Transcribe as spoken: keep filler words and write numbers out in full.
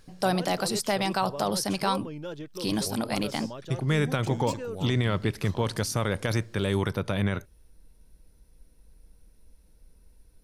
toimintaekosysteemien kautta ollut se, mikä on kiinnostanut eniten. Niin kun mietitään koko Linjoja pitkin podcast-sarja käsittelee juuri tätä energiaa.